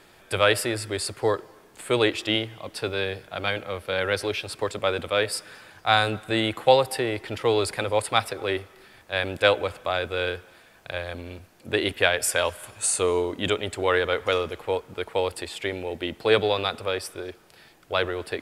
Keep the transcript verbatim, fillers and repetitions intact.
devices. We support full H D up to the amount of uh, resolution supported by the device. And the quality control is kind of automatically um, dealt with by the, um, the A P I itself. So you don't need to worry about whether the, qual the quality stream will be playable on that device. The library will take